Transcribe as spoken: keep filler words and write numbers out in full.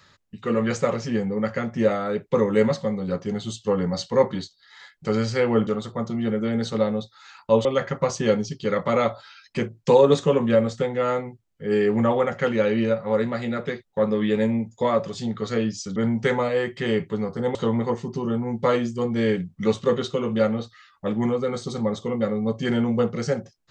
y Colombia está recibiendo una cantidad de problemas cuando ya tiene sus problemas propios. Entonces se vuelve no sé cuántos millones de venezolanos a usar la capacidad ni siquiera para que todos los colombianos tengan eh, una buena calidad de vida. Ahora imagínate cuando vienen cuatro, cinco, seis, es un tema de que pues no tenemos un mejor futuro en un país donde los propios colombianos, algunos de nuestros hermanos colombianos no tienen un buen presente.